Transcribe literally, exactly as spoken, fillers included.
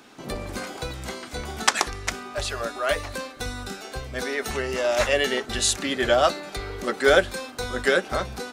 That should work, right? Maybe if we uh, edit it and just speed it up. Look good? Look good, huh?